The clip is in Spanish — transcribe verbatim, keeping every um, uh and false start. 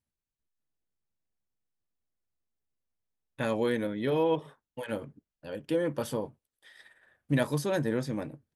Ah, bueno, yo, bueno, a ver, ¿qué me pasó? Mira, justo la anterior semana.